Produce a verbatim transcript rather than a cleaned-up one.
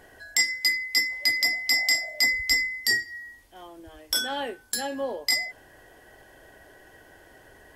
Oh no, no, no more.